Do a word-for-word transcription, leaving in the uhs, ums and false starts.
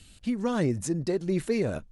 He writhes in deadly fear.